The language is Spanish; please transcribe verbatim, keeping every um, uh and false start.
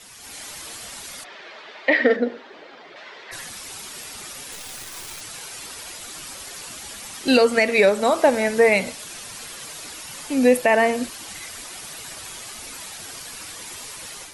Los nervios, ¿no? También de, de estar ahí.